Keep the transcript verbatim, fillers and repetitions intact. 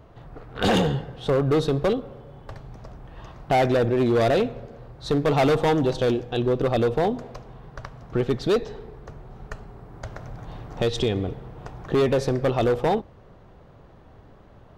So do simple tag library U R I, simple hello form, just I'll, I'll go through hello form, prefix with H T M L, create a simple hello form,